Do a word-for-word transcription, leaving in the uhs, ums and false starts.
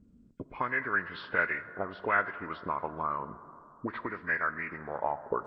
Upon entering his study, I was glad that he was not alone, which would have made our meeting more awkward.